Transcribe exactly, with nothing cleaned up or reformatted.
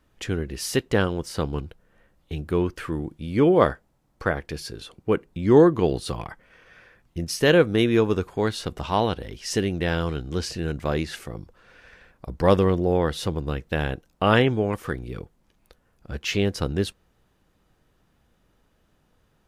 opportunity to sit down with someone and go through your practices, what your goals are. Instead of maybe over the course of the holiday, sitting down and listening to advice from a brother-in-law or someone like that, I'm offering you a chance on this